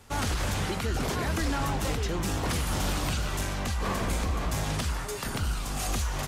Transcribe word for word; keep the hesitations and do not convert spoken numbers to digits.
Because you never know until you